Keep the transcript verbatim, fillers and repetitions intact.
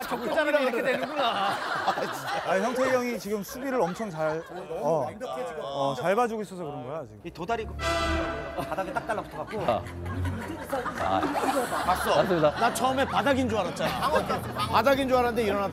족구장을 이렇게 되는구나. 아, 진짜. 아, 형태희 형이 지금 수비를 엄청 잘, 어, 완벽해, 지금. 어, 잘 봐주고 있어서 그런 거야, 지금. 이 도다리 바닥에 딱 달라붙어갖고. 아. 아. 봤어. 맞습니다. 나 처음에 바닥인 줄 알았잖아. 바닥인 줄 알았는데 일어났다.